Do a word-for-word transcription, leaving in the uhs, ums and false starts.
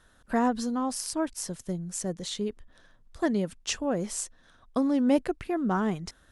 "Crabs and all sorts of things," said the sheep. "Plenty of choice. Only make up your mind.